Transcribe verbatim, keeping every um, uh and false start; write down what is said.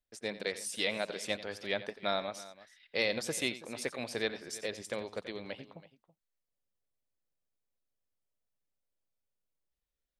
es de entre cien a trescientos estudiantes nada más. Eh, no sé si, no sé cómo sería el, el sistema educativo en México.